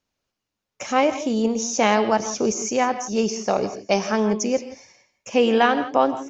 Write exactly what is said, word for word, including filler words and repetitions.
Caerhun, Llew, Arllwysiad, Ieithoedd, Ehangdir, Ceilan, Bont